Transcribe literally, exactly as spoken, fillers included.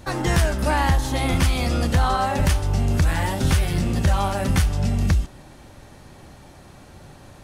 Under crashing in the dark.